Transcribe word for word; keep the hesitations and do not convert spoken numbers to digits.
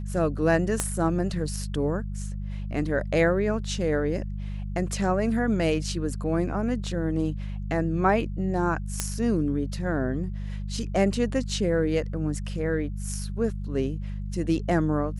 So Glenda summoned her storks and her aerial chariot, and telling her maid she was going on a journey and might not soon return, she entered the chariot and was carried swiftly to the Emerald